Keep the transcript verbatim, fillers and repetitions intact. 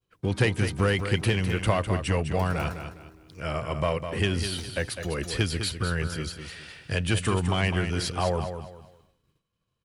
We'll take this break, continuing to talk with Joe Barna uh, about his exploits, his experiences. And just a reminder, this hour